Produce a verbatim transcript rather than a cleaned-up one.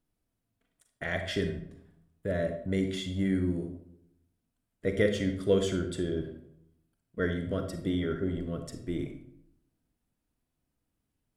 action that makes you, that gets you closer to where you want to be or who you want to be.